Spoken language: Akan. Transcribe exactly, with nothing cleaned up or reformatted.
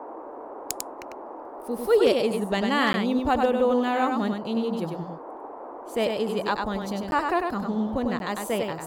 Fufu yɛ ezibana a nyimpa dodow nara hɔn ani gye ho. Sɛ eze akɔnkyen kakra ka ho mpo na asɛe